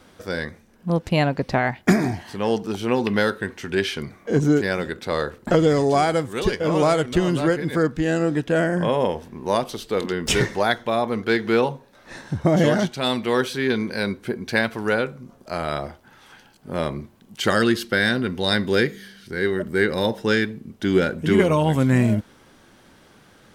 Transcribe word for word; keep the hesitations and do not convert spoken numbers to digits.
thing. Little piano guitar. It's an old. There's an old American tradition. Is it piano guitar? Are there a lot of really? t- a oh, lot of no, tunes no, written for a piano guitar? Oh, lots of stuff. I mean, Black Bob and Big Bill, oh, Georgia yeah? Tom Dorsey and and, and Tampa Red, uh, um, Charlie Span and Blind Blake. They were. They all played duet. You duet got all the names.